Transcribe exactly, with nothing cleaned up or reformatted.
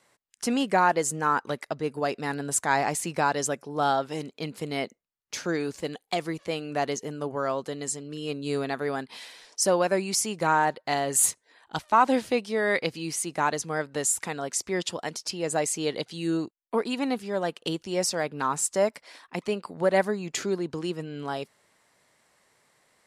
to me, God is not like a big white man in the sky. I see God as like love and infinite truth and everything that is in the world and is in me and you and everyone. So whether you see God as a father figure, if you see God as more of this kind of like spiritual entity as I see it, if you, or even if you're like atheist or agnostic, I think whatever you truly believe in life,